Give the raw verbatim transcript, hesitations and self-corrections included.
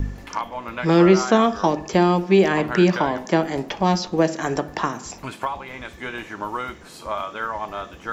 Marissa Hotel, V I P Hotel, and Tuas West Underpass. This probably ain't as good as your Maruks. Uh, they're on uh, the